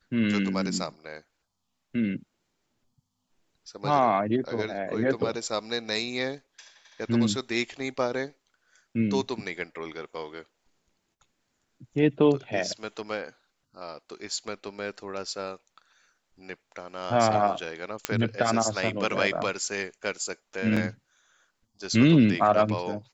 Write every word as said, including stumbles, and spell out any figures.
जो तुम्हारे हम्म। सामने है। हम्म। समझ रहे हो? हाँ ये तो अगर है, कोई ये तो। तुम्हारे सामने नहीं है या तुम हम्म। उसे देख नहीं पा रहे, तो हम्म। तुम नहीं कंट्रोल कर पाओगे। ये तो तो है। इसमें तुम्हें, हाँ तो इसमें तुम्हें थोड़ा सा निपटाना आसान हो हाँ, जाएगा ना, फिर ऐसे निपटाना आसान हो स्नाइपर जाएगा। वाइपर से कर सकते हैं हम्म। जिसको तुम हम्म, देख ना आराम पाओ। से।